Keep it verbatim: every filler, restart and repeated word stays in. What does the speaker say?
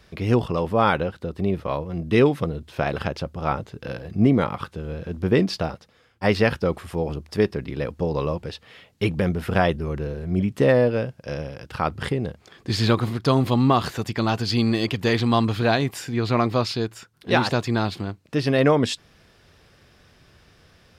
Heel geloofwaardig dat in ieder geval een deel van het veiligheidsapparaat uh, niet meer achter uh, het bewind staat. Hij zegt ook vervolgens op Twitter, die Leopoldo Lopez, ik ben bevrijd door de militairen, uh, het gaat beginnen. Dus het is ook een vertoon van macht, dat hij kan laten zien, ik heb deze man bevrijd, die al zo lang vastzit. En ja, nu staat hij naast me. Het is een enorme... St-